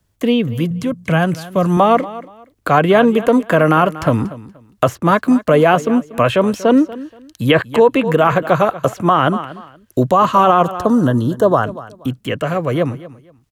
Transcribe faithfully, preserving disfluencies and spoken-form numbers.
विद्युट्ट्रान्स्फार्मर् कार्यान्वितं करणार्थम् अस्माकं प्रयासं प्रशंसन् यः कोऽपि ग्राहकः अस्मान् उपाहारार्थं न नीतवान् इत्यतः वयं